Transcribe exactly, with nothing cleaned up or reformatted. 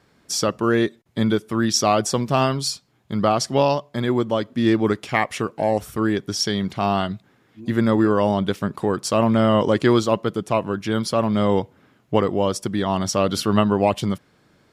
separate into three sides sometimes in basketball, and it would like be able to capture all three at the same time, even though we were all on different courts. So I don't know, like it was up at the top of our gym, so I don't know what it was, to be honest. I just remember watching the